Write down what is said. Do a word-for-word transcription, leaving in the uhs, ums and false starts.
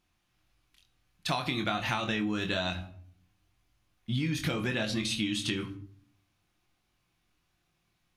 talking about how they would uh, use COVID as an excuse to